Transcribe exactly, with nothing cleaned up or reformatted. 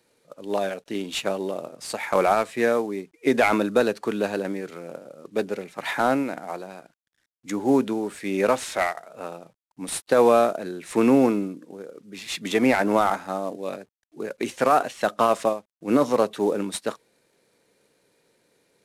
الله يعطيه إن شاء الله الصحة والعافية، ويدعم البلد كلها الأمير بدر الفرحان على جهوده في رفع مستوى الفنون بجميع أنواعها وإثراء الثقافة ونظرته المستقبل.